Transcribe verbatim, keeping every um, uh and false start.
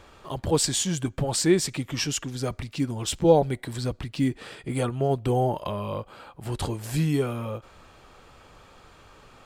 un processus de pensée, c'est quelque chose que vous appliquez dans le sport, mais que vous appliquez également dans euh, votre vie euh,